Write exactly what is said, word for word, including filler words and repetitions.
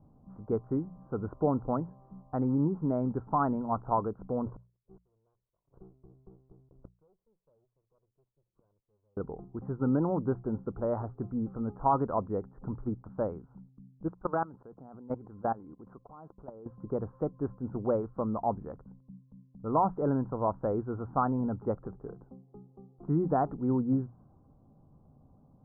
to get to, so the spawn point, and a unique name defining our target spawn point, which is the minimal distance the player has to be from the target object to complete the phase. This parameter can have a negative value, which requires players to get a set distance away from the object. The last element of our phase is assigning an objective to it. To do that, we will use